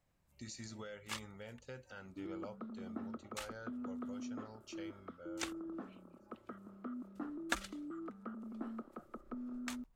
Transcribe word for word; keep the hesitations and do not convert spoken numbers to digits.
This is where he invented and developed the multi-wired proportional chamber.